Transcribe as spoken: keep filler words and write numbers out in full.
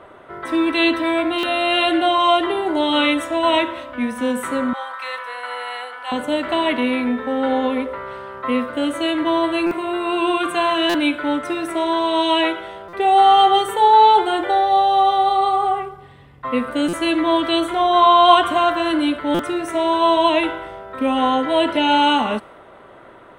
To determine the new line's height, use the symbol given as a guiding point. If the symbol includes an equal to sign, draw a solid line. If the symbol does not have an equal to sign, draw a dash.